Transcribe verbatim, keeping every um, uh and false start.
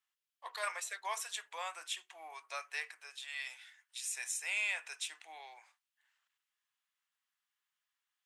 Ô, cara, mas você gosta de banda tipo da década de, de sessenta, tipo.